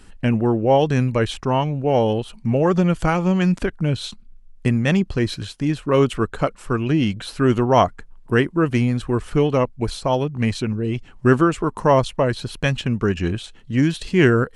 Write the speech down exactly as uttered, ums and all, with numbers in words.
and were walled in by strong walls more than a fathom in thickness. In many places these roads were cut for leagues through the rock. Great ravines were filled up with solid masonry. Rivers were crossed by suspension bridges, used here